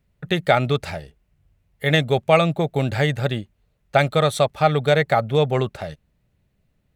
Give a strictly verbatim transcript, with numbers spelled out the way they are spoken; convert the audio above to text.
ଟି କାନ୍ଦୁଥାଏ, ଏଣେ ଗୋପାଳଙ୍କୁ କୁଣ୍ଢାଇ ଧରି, ତାଙ୍କର ସଫା ଲୁଗାରେ କାଦୁଅ ବୋଳୁଥାଏ ।